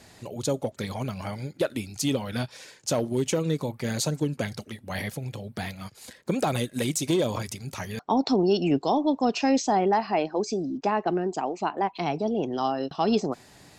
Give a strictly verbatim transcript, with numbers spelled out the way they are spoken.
澳洲各地可能響一年之內咧就會將呢個嘅新冠病毒列為係風土病啊。咁但係你自己又係點睇咧？我同意，如果嗰個趨勢咧係好似而家咁樣走法咧，誒一年內可以成為